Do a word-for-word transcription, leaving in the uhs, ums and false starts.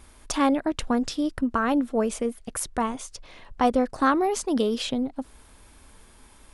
ten or twenty combined voices expressed by their clamorous negation of